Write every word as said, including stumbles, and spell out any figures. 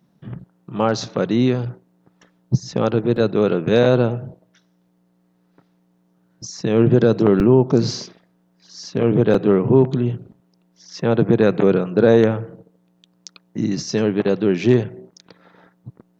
Márcio Faria, senhora vereadora Vera, senhor vereador Lucas, senhor vereador Rubli, senhora vereadora Andréia e senhor vereador G,